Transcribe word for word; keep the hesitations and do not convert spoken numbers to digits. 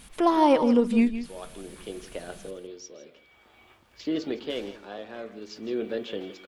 Fly, all of you. He was walking to the king's castle and he was like, "Excuse me, king, I have this new invention. It's